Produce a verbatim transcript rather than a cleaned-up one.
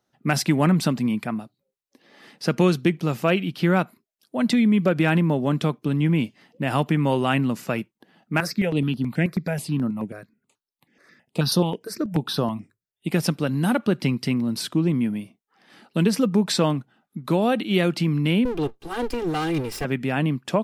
Maski wanam something in come up. Suppose big pla fight i kir up. One two yumi babiani mo one talk blan yumi. Na help him mo line lo fight. Maski only make him cranky pasino no god. Kasol, this la book song. Ika simpla nara pla ting ting lan schooling yumi. Lan this la book song, God i out him name bla planty line i sabi behind him talk